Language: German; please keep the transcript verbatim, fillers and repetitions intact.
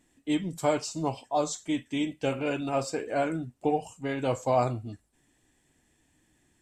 Ebenfalls noch ausgedehntere Nasse-Erlen-Bruchwälder vorhanden.